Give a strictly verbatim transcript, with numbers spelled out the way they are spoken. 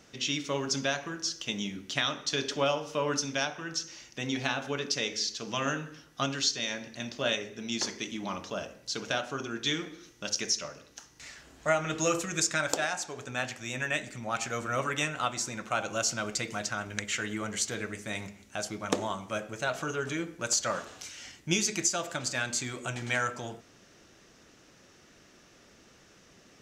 Chi forwards and backwards? Can you count to twelve forwards and backwards? Then you have what it takes to learn, understand, and play the music that you want to play. So without further ado, let's get started. All right, I'm going to blow through this kind of fast, but with the magic of the internet, you can watch it over and over again. Obviously, in a private lesson, I would take my time to make sure you understood everything as we went along. But without further ado, let's start. Music itself comes down to a numerical